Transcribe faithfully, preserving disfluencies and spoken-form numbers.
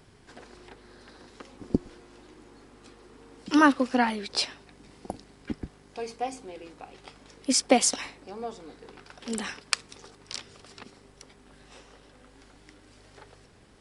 Marko Kraljević. To iz pesme ili iz bajke? Iz pesme. Jel možemo da vidimo? Da.